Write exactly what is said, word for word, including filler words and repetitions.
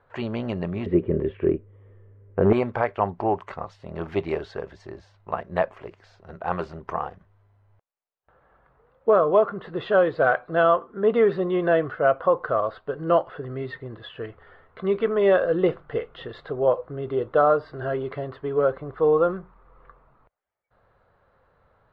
streaming in the music industry, and the impact on broadcasting of video services like Netflix and Amazon Prime. Well, welcome to the show, Zach. Now, media is a new name for our podcast, but not for the music industry. Can you give me a, a lift pitch as to what media does and how you came to be working for them?